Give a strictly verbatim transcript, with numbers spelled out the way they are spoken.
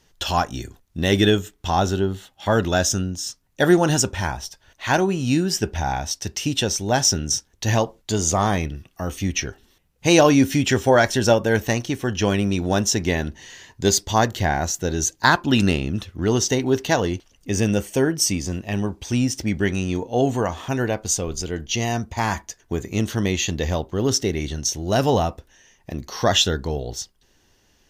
taught you? Negative, positive, hard lessons. Everyone has a past. How do we use the past to teach us lessons to help design our future? Hey, all you future Forexers out there, thank you for joining me once again. This podcast that is aptly named Real Estate with Kelly is in the third season, and we're pleased to be bringing you over one hundred episodes that are jam-packed with information to help real estate agents level up and crush their goals.